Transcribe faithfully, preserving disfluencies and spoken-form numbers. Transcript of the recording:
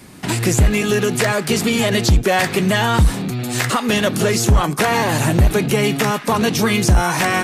Cause any little doubt gives me energy back, and now I'm in a place where I'm glad I never gave up on the dreams I had.